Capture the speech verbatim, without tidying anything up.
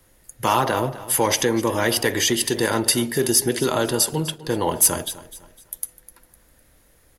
Bader forschte im Bereich der Geschichte der Antike, des Mittelalters und der Neuzeit.